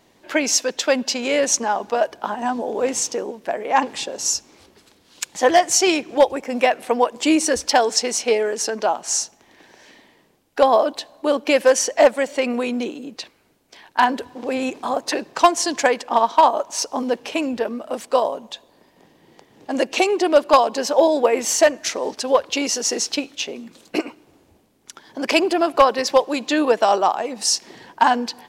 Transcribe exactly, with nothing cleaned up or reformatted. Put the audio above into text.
priest for twenty years now, but I am always still very anxious. So let's see what we can get from what Jesus tells his hearers and us. God will give us everything we need, and we are to concentrate our hearts on the kingdom of God. And the kingdom of God is always central to what Jesus is teaching. And the kingdom of God is what we do with our lives and